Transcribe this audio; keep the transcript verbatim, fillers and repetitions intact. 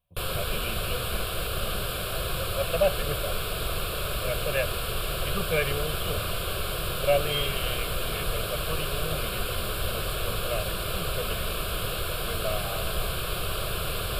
D'altra parte questa è la storia di tutte le rivoluzioni, tra le, i fattori comuni che si possono incontrare in tutte le rivoluzioni, quella